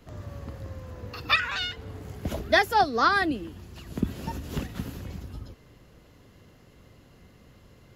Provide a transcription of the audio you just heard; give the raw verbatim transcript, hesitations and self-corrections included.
That's Alani.